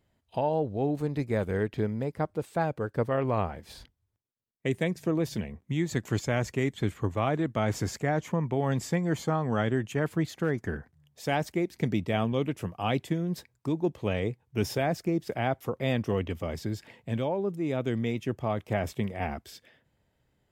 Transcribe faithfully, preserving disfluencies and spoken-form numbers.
all woven together to make up the fabric of our lives. Hey, thanks for listening. Music for Sascapes is provided by Saskatchewan-born singer-songwriter Jeffrey Straker. Sascapes can be downloaded from iTunes, Google Play, the Sascapes app for Android devices, and all of the other major podcasting apps.